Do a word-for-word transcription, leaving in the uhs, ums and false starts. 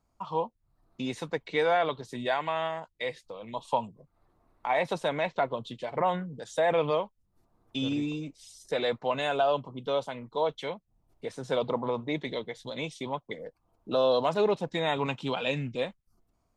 ajo y eso te queda lo que se llama esto, el mofongo. A eso se mezcla con chicharrón de cerdo Qué rico. y se le pone al lado un poquito de sancocho, que ese es el otro plato típico que es buenísimo, que lo más seguro ustedes tienen algún equivalente.